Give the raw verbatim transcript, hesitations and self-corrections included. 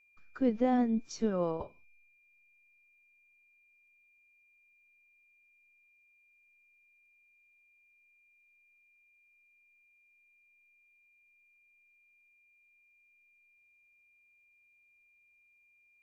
副団長、